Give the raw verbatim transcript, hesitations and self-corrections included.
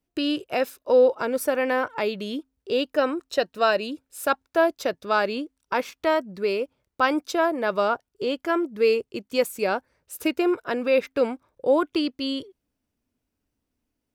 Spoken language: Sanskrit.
पी.एफ़्.ओ. अनुसरण ऐडी एकं चत्वारि सप्त चत्वारि अष्ट द्वे पञ्च नव एकं द्वे इत्यस्य स्थितिम् अन्वेष्टुम् ओटिपि